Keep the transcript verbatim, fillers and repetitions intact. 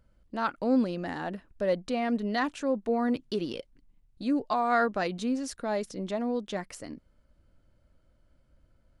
Not only mad, but a damned natural-born idiot. You are, by Jesus Christ and General Jackson.